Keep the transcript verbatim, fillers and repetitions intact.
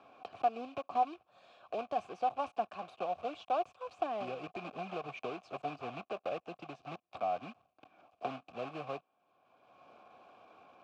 verliehen bekommen. Und das ist auch was, da kannst du auch ruhig stolz drauf sein. Ja, ich bin unglaublich stolz auf unsere Mitarbeiter, die das mittragen. Und weil wir heute